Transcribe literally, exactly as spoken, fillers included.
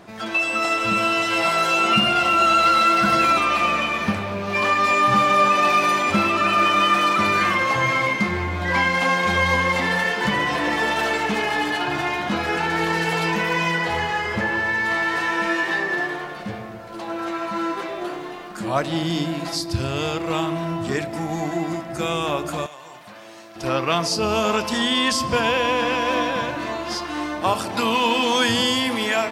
Կարից թռան երկու կակավ, թռան սրտիս պես, ախ դու իմ